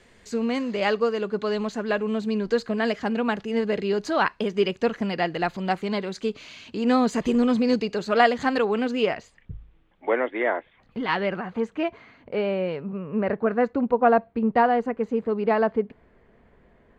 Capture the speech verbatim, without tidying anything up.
Resumen de algo de lo que podemos hablar unos minutos con Alejandro Martínez Berriochoa, es director general de la Fundación Eroski y nos atiende unos minutitos. Hola Alejandro, buenos días. Buenos días. La verdad es que eh, me recuerda esto un poco a la pintada esa que se hizo viral hace tiempo